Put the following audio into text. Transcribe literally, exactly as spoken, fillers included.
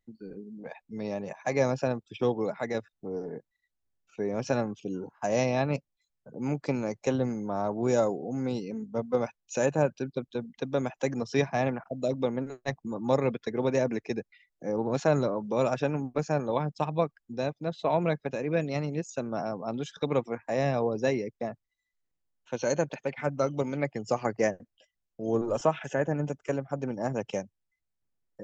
يعني حاجة مثلا في شغل، حاجة في في مثلا في الحياة يعني. ممكن أتكلم مع أبويا أو أمي، ببقى محت... ساعتها بتبقى, بتبقى محتاج نصيحة يعني من حد أكبر منك، مر بالتجربة دي قبل كده. آه، ومثلا لو بقول عشان مثلا لو واحد صاحبك ده في نفس عمرك، فتقريبا يعني لسه ما ما عندوش خبرة في الحياة، هو زيك يعني. فساعتها بتحتاج حد أكبر منك ينصحك يعني. والأصح ساعتها إن أنت تتكلم حد من أهلك يعني.